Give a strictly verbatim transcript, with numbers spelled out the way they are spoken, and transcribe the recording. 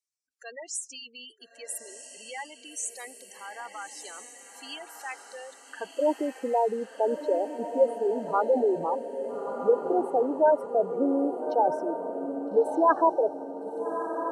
Colors TV इत्यस्मिन् reality stunt धारावाह्यां fear factor खतरों के खिलाड़ी पञ्च इत्यस्मिन् भागमेव यत्र सैव स्पर्धिनी चासीत् यस्याः